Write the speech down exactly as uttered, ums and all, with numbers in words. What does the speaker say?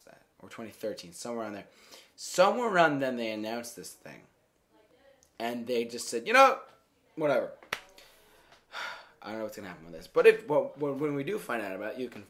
that? Or twenty thirteen, somewhere around there. Somewhere around then they announced this thing. And they just said, you know, whatever. I don't know what's going to happen with this. But if well, when we do find out about it, you can